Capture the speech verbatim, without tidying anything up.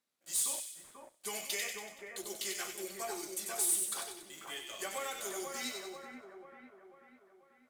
biso donc tokoke na komba otina suka ya mwana tolobi